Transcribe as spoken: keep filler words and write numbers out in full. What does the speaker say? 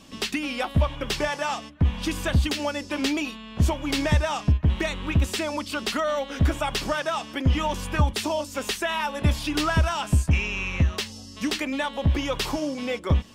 D, I fucked the bet up. She said she wanted to meet, so we met up. Bet we can sing with your girl, cause I bred up. And you'll still toss a salad if she let us. You can never be a cool nigga.